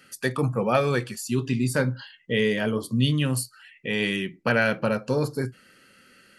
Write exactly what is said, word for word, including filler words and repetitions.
esté comprobado de que sí utilizan eh, a los niños eh, para, para todos